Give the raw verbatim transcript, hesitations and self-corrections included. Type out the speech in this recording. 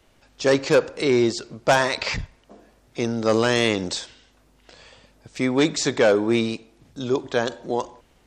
Jacob is back in the land. A few weeks ago we looked at what